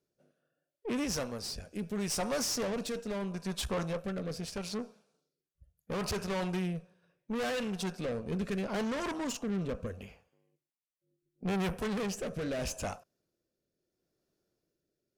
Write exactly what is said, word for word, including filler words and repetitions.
ఇది సమస్య. ఇప్పుడు ఈ సమస్య ఎవరి చేతిలో ఉంది తీర్చుకోవడం చెప్పండి మా సిస్టర్స్? ఎవరి చేతిలో ఉంది? మీ ఆయన చేతిలో ఉంది. ఎందుకని? ఆయన నోరు మూసుకుని చెప్పండి, నేను ఎప్పుడు లేస్తే అప్పుడు లేస్తా.